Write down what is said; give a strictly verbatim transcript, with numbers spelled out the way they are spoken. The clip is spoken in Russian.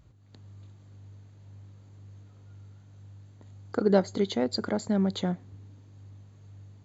когда встречается красная моча